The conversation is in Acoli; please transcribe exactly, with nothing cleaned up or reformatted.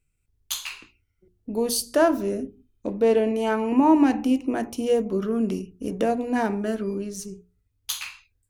Gustave obedo niang mo madit ma tye Burundi i dog nam me Ruizi.